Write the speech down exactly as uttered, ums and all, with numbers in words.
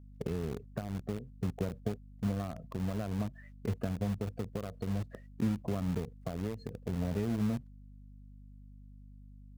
eh, tanto el cuerpo como, la, como el alma están compuestos por átomos, y cuando fallece o muere uno,